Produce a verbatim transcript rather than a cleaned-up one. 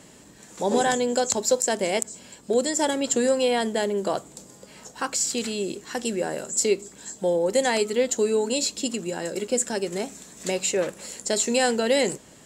뭐뭐라는 것 접속사 that 모든 사람이 조용해야 한다는 것 확실히 하기 위하여, 즉 모든 아이들을 조용히 시키기 위하여 이렇게 해석하겠네. make sure. 자, 중요한 거는